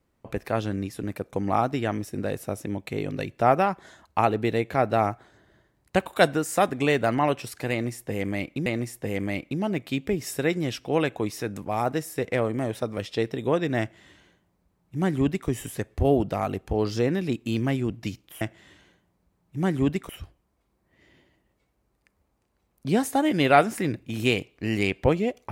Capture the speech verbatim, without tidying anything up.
opet kažem, nisu nekako mladi, ja mislim da je sasvim ok onda i tada, ali bi rekao da tako kad sad gledam, malo ću skreni s teme, ima s teme, ima ekipe iz srednje škole koji se dvadeset, evo imaju sad dvadeset četiri godine, ima ljudi koji su se poudali, poženili, imaju dicu. Ima ljudi koji su. Ja stanem i razmislim, je, lijepo je,